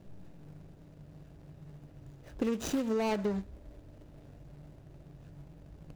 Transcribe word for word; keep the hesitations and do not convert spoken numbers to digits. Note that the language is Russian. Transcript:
включи владу